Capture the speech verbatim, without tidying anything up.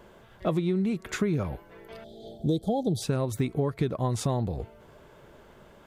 of a unique trio. They call themselves the Orchid Ensemble.